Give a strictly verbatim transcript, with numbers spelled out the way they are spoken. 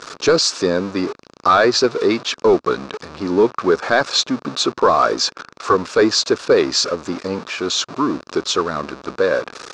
Just then the eyes of H opened, and he looked with half-stupid surprise from face to face of the anxious group that surrounded the bed.